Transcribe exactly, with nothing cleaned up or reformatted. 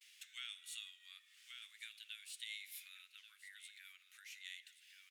Well, so, uh, well, we got to know Steve uh, a number of years ago and appreciate